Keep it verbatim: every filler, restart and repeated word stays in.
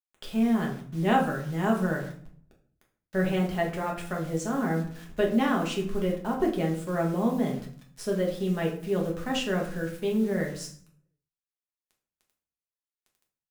Can, never, never. Her hand had dropped from his arm, but now she put it up again for a moment, so that he might feel the pressure of her fingers.